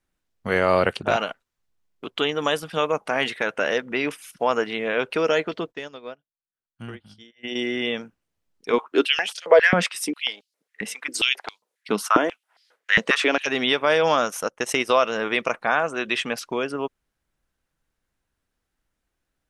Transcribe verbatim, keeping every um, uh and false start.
É a hora que dá. Cara, eu tô indo mais no final da tarde, cara, tá? É meio foda de. É que horário que eu tô tendo agora. Uhum. Porque eu, eu termino de trabalhar, acho que cinco e, é cinco e dezoito que eu, que eu saio. Aí até chegar na academia vai umas até seis horas, né? Eu venho pra casa, eu deixo minhas coisas, eu vou